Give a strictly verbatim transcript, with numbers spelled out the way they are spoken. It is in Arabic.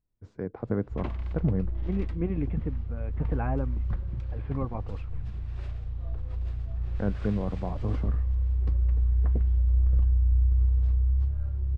بس اتحسبت صح. المهم. مين مين اللي كسب آه، كأس العالم ألفين وأربعتاشر؟ ألفين وأربعتاشر.